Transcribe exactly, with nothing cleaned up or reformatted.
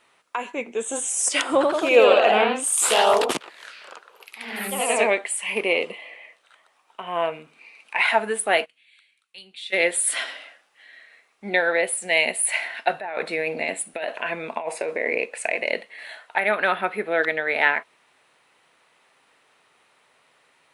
I think this is so oh, cute, and I'm so, I'm so excited. Um, I have this like anxious nervousness about doing this, but I'm also very excited. I don't know how people are going to react.